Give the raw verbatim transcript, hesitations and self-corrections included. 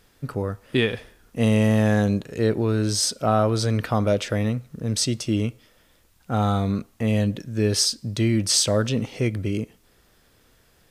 Corps. Yeah. And it was, uh, I was in combat training, M C T, um, and this dude, Sergeant Higby,